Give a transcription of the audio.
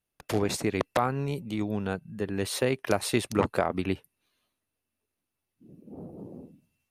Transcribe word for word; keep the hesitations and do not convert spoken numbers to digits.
Può vestire i panni di una delle sei classi sbloccabili.